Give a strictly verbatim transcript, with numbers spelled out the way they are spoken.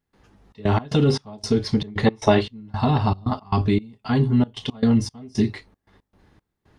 Der Halter des Fahrzeugs mit dem Kennzeichen H H A B hundertdreiundzwanzig